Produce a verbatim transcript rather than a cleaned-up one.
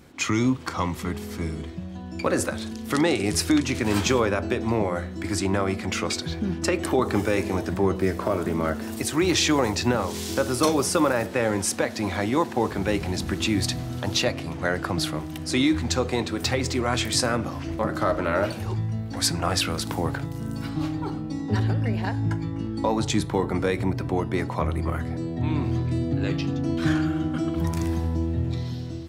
True comfort food. What is that? For me, it's food you can enjoy that bit more because you know you can trust it. Mm. Take pork and bacon with the Bord Bia quality mark. It's reassuring to know that there's always someone out there inspecting how your pork and bacon is produced and checking where it comes from. So you can tuck into a tasty rasher sambo or a carbonara or some nice roast pork. Not hungry, huh? Always choose pork and bacon with the Bord Bia quality mark. Mmm, legend.